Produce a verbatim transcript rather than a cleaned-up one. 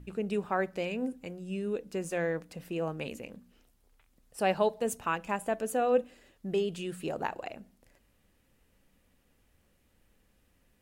You can do hard things, and you deserve to feel amazing. So I hope this podcast episode made you feel that way.